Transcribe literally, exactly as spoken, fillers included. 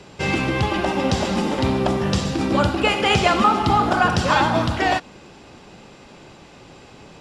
¿Por qué te llaman borracha?